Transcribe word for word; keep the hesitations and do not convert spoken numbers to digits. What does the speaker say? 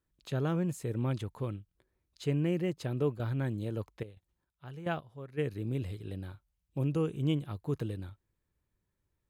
ᱪᱟᱞᱟᱣᱮᱱ ᱥᱮᱨᱢᱟ ᱡᱚᱠᱷᱚᱱ ᱪᱮᱱᱱᱟᱭ ᱨᱮ ᱪᱟᱸᱫᱳ ᱜᱟᱦᱱᱟ ᱧᱮᱞ ᱚᱠᱛᱮ ᱟᱞᱮᱭᱟᱜ ᱦᱚᱨ ᱨᱮ ᱨᱤᱢᱤᱞ ᱦᱮᱡ ᱞᱮᱱᱟ ᱩᱱᱫᱚ ᱤᱧᱤᱧ ᱟᱹᱠᱩᱛ ᱞᱮᱱᱟ ᱾